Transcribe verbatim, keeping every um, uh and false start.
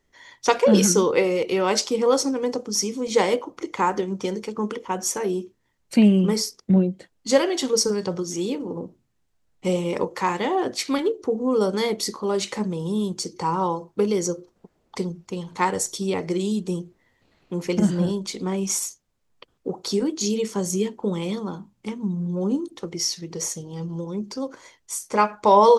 Só que é Uhum. isso, é, eu acho que relacionamento abusivo já é complicado, eu entendo que é complicado sair. Sim, Mas muito. geralmente relacionamento abusivo, é, o cara te manipula, né, psicologicamente e tal. Beleza, tem, tem caras que agridem, Aham. infelizmente, mas o que o Jiri fazia com ela é muito absurdo, assim, é muito extrapola